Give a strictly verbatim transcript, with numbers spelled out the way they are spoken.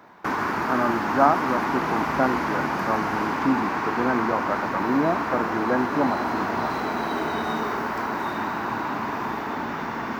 Analitzar les circumstàncies dels homicidis que tenen lloc a Catalunya per violència masclista.